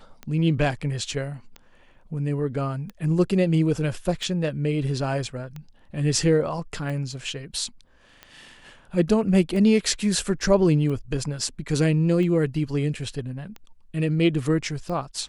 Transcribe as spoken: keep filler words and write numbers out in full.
leaning back in his chair when they were gone and looking at me with an affection that made his eyes red and his hair all kinds of shapes. I don't make any excuse for troubling you with business because I know you are deeply interested in it, and it may divert your thoughts.